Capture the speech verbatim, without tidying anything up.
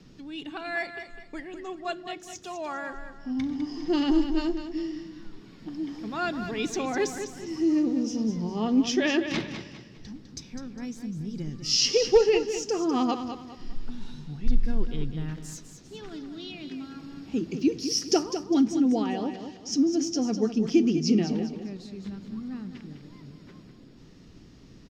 Sweetheart, we're in the one next door. Come on, racehorse. It was a long trip. Don't terrorize the natives. She wouldn't stop. Way to go, Ignatz. Feeling weird, Mom. Hey, if you'd stop once in a while, some of us still have working kidneys, you know.